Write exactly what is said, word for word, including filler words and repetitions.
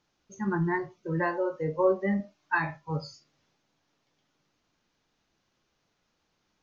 semanal titulado The Golden Arcos.